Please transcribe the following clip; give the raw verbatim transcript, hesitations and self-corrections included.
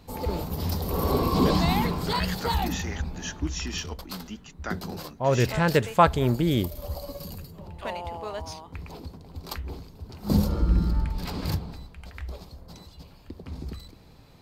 Oh, they planted fucking B. twenty-two bullets.